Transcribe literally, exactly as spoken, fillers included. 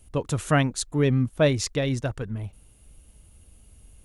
Doctor Frank's grim face gazed up at me.